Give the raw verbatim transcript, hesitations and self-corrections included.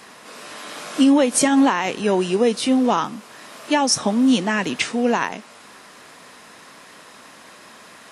因为将来有一位君王要从你那里出来，